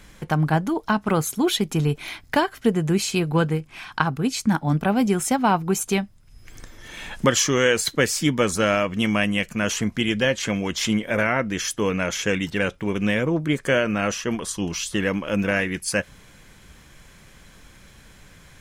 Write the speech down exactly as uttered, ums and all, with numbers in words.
В этом году опрос слушателей, как в предыдущие годы. Обычно он проводился в августе. Большое спасибо за внимание к нашим передачам. Очень рады, что наша литературная рубрика нашим слушателям нравится.